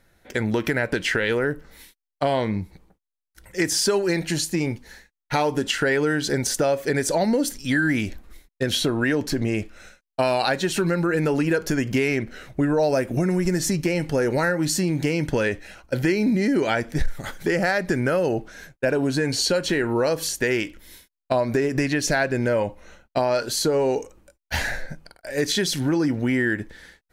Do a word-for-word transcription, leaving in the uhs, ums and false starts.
and looking at the trailer, um, it's so interesting how the trailers and stuff, and it's almost eerie and surreal to me. Uh, I just remember in the lead up to the game, we were all like, when are we going to see gameplay? Why aren't we seeing gameplay? They knew, I th they had to know that it was in such a rough state. Um, they, they just had to know. Uh, so it's just really weird